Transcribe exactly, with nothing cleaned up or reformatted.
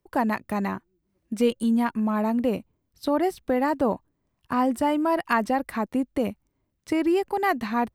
ᱠᱟᱱᱟᱜ ᱠᱟᱱᱟ ᱡᱮ ᱤᱧᱟᱹᱜ ᱢᱟᱲᱟᱝ ᱨᱮ ᱥᱚᱨᱮᱥ ᱯᱮᱲᱟ ᱫᱚ ᱟᱞᱮᱡᱦᱳᱭᱢᱟᱨ ᱟᱡᱟᱨ ᱠᱷᱟᱹᱛᱤᱨᱛᱮ ᱪᱟᱹᱨᱤᱭᱟᱹ ᱠᱷᱚᱱᱟᱜ ᱫᱷᱟᱹᱨᱛᱤ